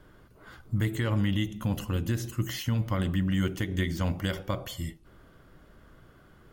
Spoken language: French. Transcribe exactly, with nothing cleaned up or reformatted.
Becker milite contre la destruction par les bibliothèques d'exemplaires papier.